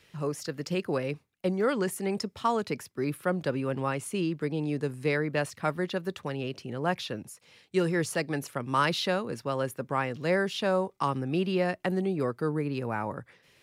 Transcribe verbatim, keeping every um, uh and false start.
host of The Takeaway, and you're listening to Politics Brief from W N Y C, bringing you the very best coverage of the twenty eighteen elections. You'll hear segments from my show, as well as The Brian Lehrer Show, On the Media, and The New Yorker Radio Hour.